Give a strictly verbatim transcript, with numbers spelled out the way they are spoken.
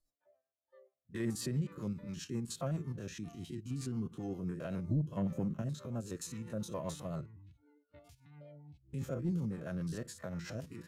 Der Scenic-Kunden stehen zwei unterschiedliche Dieselmotoren mit einem Hubraum von eins Komma sechs Litern zur Auswahl. In Verbindung mit einem Sechsgang-Schaltgetriebe